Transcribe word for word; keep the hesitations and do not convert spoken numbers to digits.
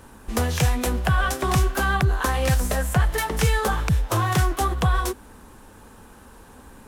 Бажанням та думкам, а я все затремтіла.